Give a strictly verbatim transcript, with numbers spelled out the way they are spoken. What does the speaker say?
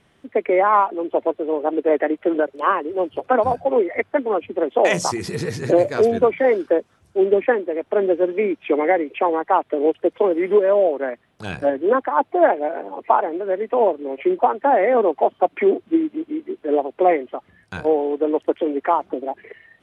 che ha, non so, forse sono cambiate le tariffe invernali, non so, però comunque è sempre una cifra esosa. Eh sì, sì, sì, sì, eh, un docente un docente che prende servizio, magari c'ha una cattedra, uno spezzone di due ore eh. Eh, di una cattedra, eh, fare andata e ritorno cinquanta euro costa più di, di, di, della supplenza eh. o dello spezzone di cattedra.